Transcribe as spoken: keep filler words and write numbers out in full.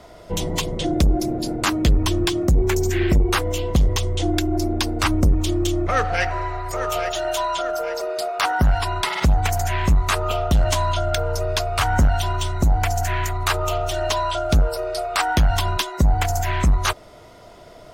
Perfect. Perfect. Perfect.